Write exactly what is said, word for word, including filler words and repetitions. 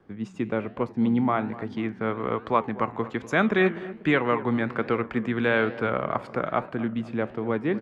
ввести даже просто минимальные какие-то платные парковки в центре. Первый аргумент, который предъявляют авто, автолюбители, автовладельцы.